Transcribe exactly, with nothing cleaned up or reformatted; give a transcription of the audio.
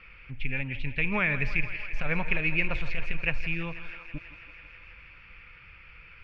en Chile el año ochenta y nueve, es decir, sabemos que la vivienda social siempre ha sido